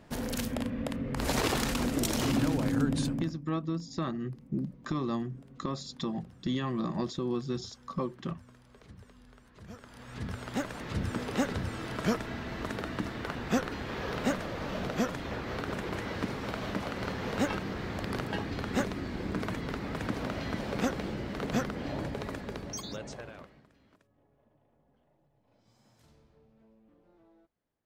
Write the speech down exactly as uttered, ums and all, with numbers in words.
You know, I heard some. His brother's son, Guillaume Cousteau the Younger, also was a sculptor. Let's head out.